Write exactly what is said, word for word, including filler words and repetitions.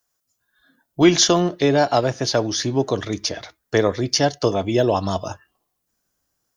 Wilson era a veces abusivo con Richard, pero Richard todavía lo amaba.